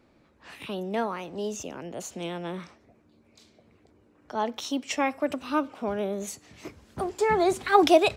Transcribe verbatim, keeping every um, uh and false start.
I know I'm easy on this, Nana. Gotta keep track where the popcorn is. Oh, there it is. I'll get it.